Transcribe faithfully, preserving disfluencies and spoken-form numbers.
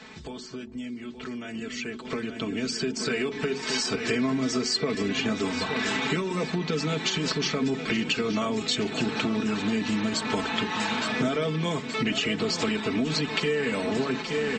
Poslednjem jutru najljepšeg proljetnog mjeseca i opet sa temama za sva godišnja doba. I ovoga puta znači slušamo priče o nauci, o kulturi, o medijima i sportu. Naravno, bit će i dosta lijepe muzike, ovojke,